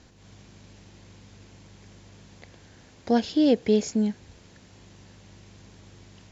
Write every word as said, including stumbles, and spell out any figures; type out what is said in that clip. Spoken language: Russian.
плохие песни